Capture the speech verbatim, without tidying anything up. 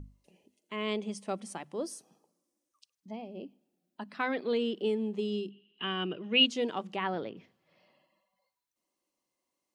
and his twelve disciples, they are currently in the um, region of Galilee.